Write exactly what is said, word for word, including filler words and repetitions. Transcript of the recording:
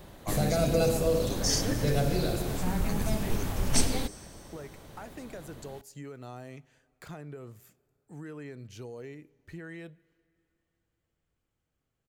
Saca plazos de la vida. Like, I think as adults, you and I kind of really enjoy period